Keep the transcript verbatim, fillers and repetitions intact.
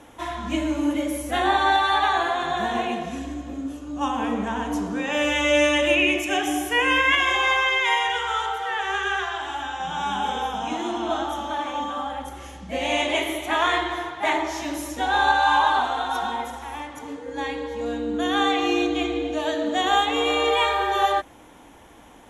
You decide you are not ready to settle down. You want my heart, then it's time that you start acting like you're mine in the light and